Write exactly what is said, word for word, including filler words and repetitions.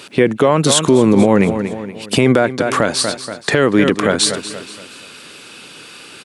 He had gone to school in the morning. He came back depressed, terribly depressed.